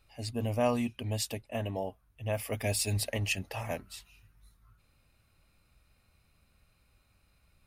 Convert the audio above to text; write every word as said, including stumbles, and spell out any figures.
has been a valued domestic animal in Africa since ancient times.